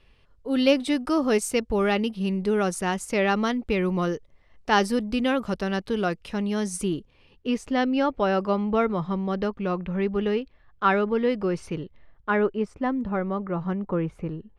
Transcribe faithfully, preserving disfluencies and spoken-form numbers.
উল্লেখযোগ্য হৈছে পৌৰাণিক হিন্দু ৰজা চেৰামান পেৰুমল তাজুদ্দিনৰ ঘটনাটো লক্ষণীয় যি ইছলামীয় পয়গম্বৰ মহম্মদক লগ ধৰিবলৈ আৰৱলৈ গৈছিল আৰু ইছলাম ধৰ্ম গ্ৰহণ কৰিছিল।